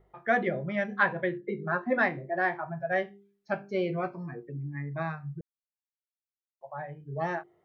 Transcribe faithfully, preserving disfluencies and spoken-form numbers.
ก็เดี๋ยวไม่งั้นอาจจะไปติดมาร์กให้ใหม่เลยก็ได้ครับมันจะได้ชัดเจนว่าตรงไหนเป็นยังไงบ้างต่อไปหรือว่า